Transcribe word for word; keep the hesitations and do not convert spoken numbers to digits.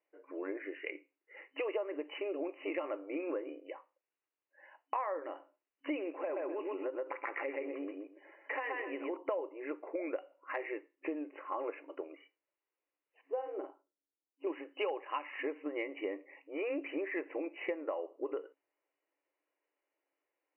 主人是谁，就像那个青铜器上的铭文一样。二呢，尽快无损的打开心灵，看里头到底是空的还是真藏了什么东西。三呢，就是调查十四年前银平是从千岛湖的